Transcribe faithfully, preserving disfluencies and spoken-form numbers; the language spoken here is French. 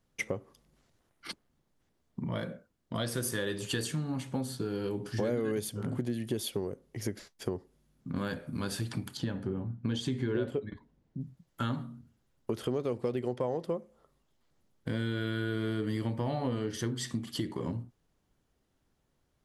Je sais pas. Ouais. Ouais, ça, c'est à l'éducation, hein, je pense, euh, au plus Ouais, jeune ouais, ouais, âge. c'est euh. beaucoup d'éducation, ouais, exactement. Ouais, moi, c'est compliqué un peu, hein. Moi, je sais que Et là, pour autre... mes- hein? Autrement, t'as encore des grands-parents, toi? Euh, mes grands-parents, euh, je t'avoue que c'est compliqué, quoi, hein.